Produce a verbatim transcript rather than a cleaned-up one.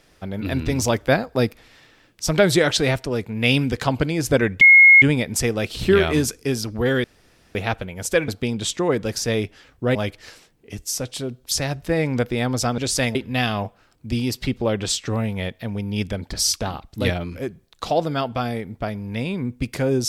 and, mm-hmm. and things like that. Like sometimes you actually have to like name the companies that are doing it and say like, here yeah. is, is where it's happening instead of just being destroyed. Like say, right. Like it's such a sad thing that the Amazon is just saying right now, these people are destroying it and we need them to stop. Like yeah. it, call them out by, by name because